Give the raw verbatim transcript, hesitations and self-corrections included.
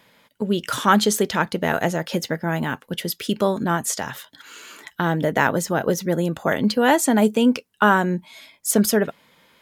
we consciously talked about as our kids were growing up, which was people, not stuff. Um, that that was what was really important to us. And I think um, some sort of